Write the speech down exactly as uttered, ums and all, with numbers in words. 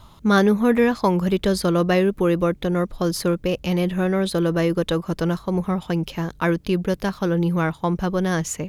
মানুহৰ দ্বাৰা সংঘটিত জলবায়ুৰ পৰিৱৰ্তনৰ ফলস্বৰূপে এনেধৰণৰ জলবায়ুগত ঘটনাসমূহৰ সংখ্যা আৰু তীব্ৰতা সলনি হোৱাৰ সম্ভাৱনা আছে।